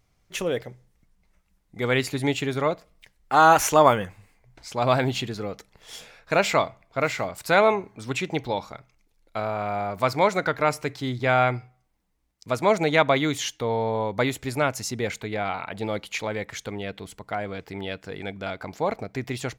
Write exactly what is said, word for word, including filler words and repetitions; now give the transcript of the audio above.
Человеком. Говорить с людьми через рот? А словами. Словами через рот. Хорошо, хорошо. В целом звучит неплохо. Uh, возможно, как раз-таки я... Возможно, я боюсь, что... Боюсь признаться себе, что я одинокий человек, и что мне это успокаивает, и мне это иногда комфортно. Ты трясешь